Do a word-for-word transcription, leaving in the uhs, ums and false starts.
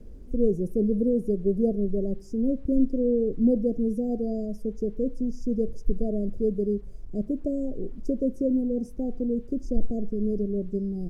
freze, să livreze guvernul de la Chișinău pentru modernizarea societății și recâștigarea încrederii atât a cetățenilor statului cât și a partenerilor din